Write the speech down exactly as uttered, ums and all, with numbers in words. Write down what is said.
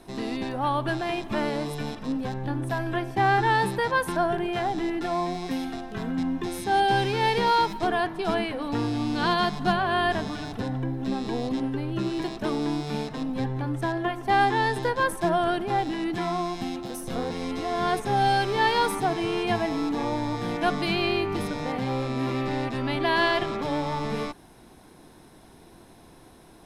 Du har mig fäst, din hjärtans allra käraste. Vad sörjer du då? Inte sörjer jag för att jag är ung, att bära guldkronan, hon är inte tung. Din hjärtans allra käraste, vad sörjer du då? Jag sörjer, sörjer, jag sörjer väl nå. Jag vet ju så väl hur du mig lär gå.